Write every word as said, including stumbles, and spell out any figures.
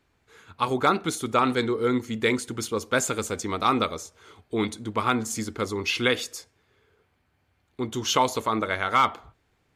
Arrogant bist du dann, wenn du irgendwie denkst, du bist was Besseres als jemand anderes und du behandelst diese Person schlecht und du schaust auf andere herab.